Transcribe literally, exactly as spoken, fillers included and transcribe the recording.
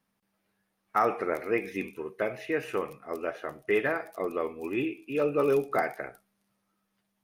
Altres recs d'importància són el de Sant Pere, el del Molí i el de Leucata.